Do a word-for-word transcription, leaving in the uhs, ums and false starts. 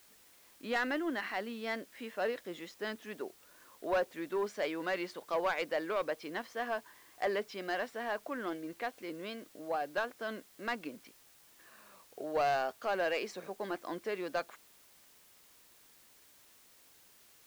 يعملون حاليا في فريق جوستين ترودو، وترودو سيمارس قواعد اللعبة نفسها التي مارسها كل من كاثلين وين ودالتون ماكجينتي. وقال رئيس حكومة أونتاريو داك